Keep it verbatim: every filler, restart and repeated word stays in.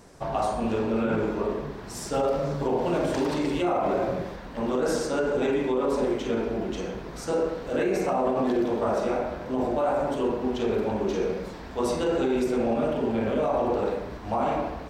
ascunde unele lucruri, să propunem soluții viabile. Îmi doresc să revigorăm serviciile publice, să reinstalăm meritocrația în ocuparea funcțiilor publice de conducere. Consider că este momentul unei noi abordări mai